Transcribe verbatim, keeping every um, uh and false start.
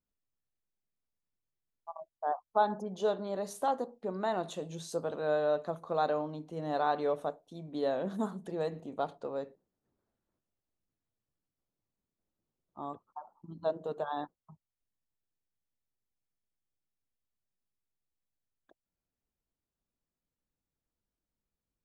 Eh, Quanti giorni restate più o meno? C'è giusto per eh, calcolare un itinerario fattibile, altrimenti parto per... Oh, tanto tempo.